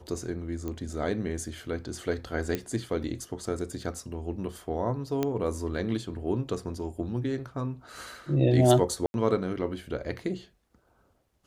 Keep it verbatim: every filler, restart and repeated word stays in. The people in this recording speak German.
ob das irgendwie so designmäßig vielleicht ist. Vielleicht dreihundertsechzig, weil die Xbox dreihundertsechzig hat so eine runde Form so oder so länglich und rund, dass man so rumgehen kann. Die Ja. Xbox One war dann, glaube ich, wieder eckig.